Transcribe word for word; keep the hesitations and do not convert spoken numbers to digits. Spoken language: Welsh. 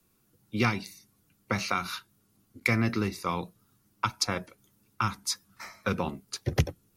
Iaith, bellach, genedlaethol, ateb at y bont.